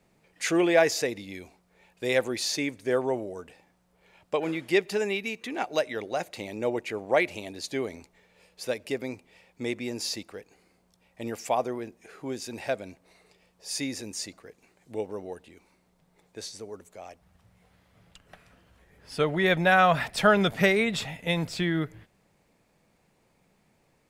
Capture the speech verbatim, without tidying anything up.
Truly I say to you, they have received their reward. But when you give to the needy, do not let your left hand know what your right hand is doing, so that giving may be in secret. And your Father who is in heaven sees in secret, will reward you. This is the word of God. So we have now turned the page into